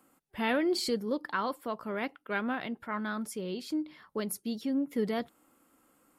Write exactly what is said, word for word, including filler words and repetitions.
Parents should look out for correct grammar and pronunciation when speaking to their children.